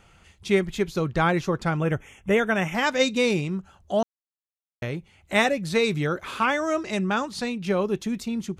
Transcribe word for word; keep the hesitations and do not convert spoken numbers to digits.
championships, though, died a short time later. They are going to have a game on at Xavier. Hiram and Mount Saint Joe, the two teams who